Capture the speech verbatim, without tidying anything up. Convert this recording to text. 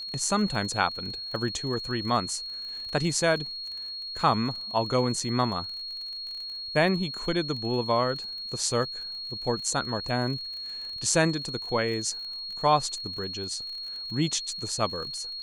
It sometimes happened, every two or three months, that he said, "Come, I'll go and see Mamma." Then he quitted the boulevard, the Cirque, the Porte Saint-Martin, descended to the quays, crossed the bridges, reached the suburbs,